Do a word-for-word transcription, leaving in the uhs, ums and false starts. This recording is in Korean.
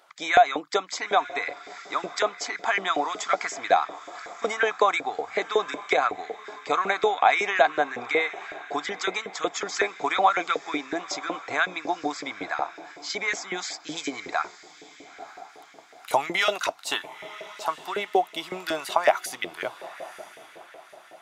기아 영 점 칠 명대 영 점 칠팔 명으로 추락했습니다. 혼인을 꺼리고 해도 늦게 하고 결혼해도 아이를 안 낳는 게 고질적인 저출생 고령화를 겪고 있는 지금 대한민국 모습입니다. 씨비에스 뉴스 이희진입니다. 경비원 갑질, 참 뿌리 뽑기 힘든 사회 악습인데요.